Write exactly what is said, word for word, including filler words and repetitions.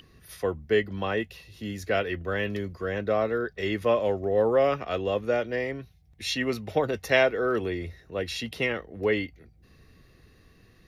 for Big Mike. He's got a brand new granddaughter, Ava Aurora. I love that name. She was born a tad early. Like, she can't wait